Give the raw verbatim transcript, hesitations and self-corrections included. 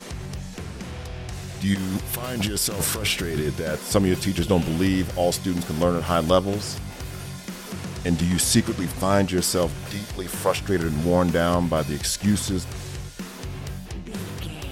Do you find yourself frustrated that some of your teachers don't believe all students can learn at high levels? And do you secretly find yourself deeply frustrated and worn down by the excuses